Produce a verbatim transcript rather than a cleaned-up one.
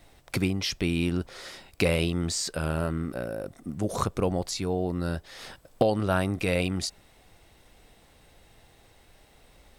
Gewinnspiele, Games, ähm, äh, Wochenpromotionen, Online-Games.